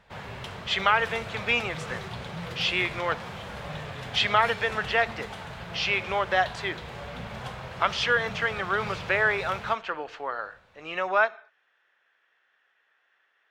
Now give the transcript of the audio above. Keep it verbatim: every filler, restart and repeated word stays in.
She might have inconvenienced them. She ignored them. She might have been rejected. She ignored that too. I'm sure entering the room was very uncomfortable for her. And you know what?